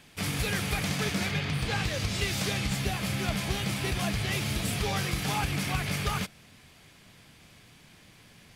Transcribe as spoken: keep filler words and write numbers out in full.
Civilization, distorting body, black